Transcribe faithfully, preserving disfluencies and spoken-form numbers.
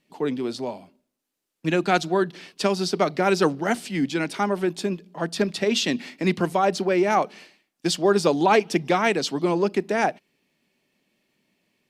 according to his law. We know God's word tells us about God as a refuge in a time of our temptation, and he provides a way out. This word is a light to guide us. We're going to look at that.